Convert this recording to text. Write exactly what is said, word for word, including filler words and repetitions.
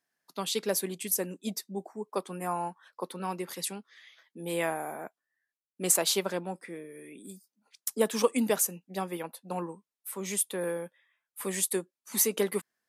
Pourtant, je sais que la solitude, ça nous hit beaucoup quand on est en, quand on est en dépression. Mais, euh, mais sachez vraiment qu'il y a toujours une personne bienveillante dans l'eau. Faut juste, euh, faut juste pousser quelques